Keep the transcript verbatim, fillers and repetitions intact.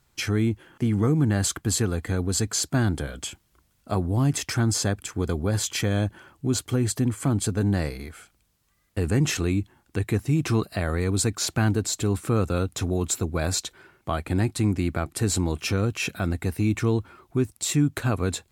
The Romanesque basilica was expanded. A white transept with a west chair was placed in front of the nave. Eventually, the cathedral area was expanded still further towards the west by connecting the baptismal church and the cathedral with two covered